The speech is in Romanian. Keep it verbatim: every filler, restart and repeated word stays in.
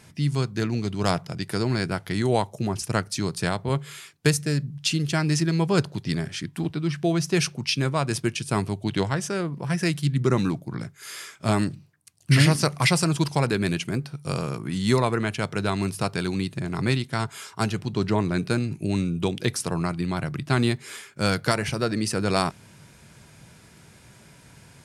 activă de lungă durată. Adică, domnule, dacă eu acum îți trag ție o țeapă, peste cinci ani de zile mă văd cu tine și tu te duci și povestești cu cineva despre ce ți-am făcut eu. Hai să, hai să echilibrăm lucrurile. Um, Și așa, așa s-a născut școala de management. Eu la vremea aceea predam în Statele Unite, în America. A început-o John Lenton, un domn extraordinar din Marea Britanie, care și-a dat demisia de la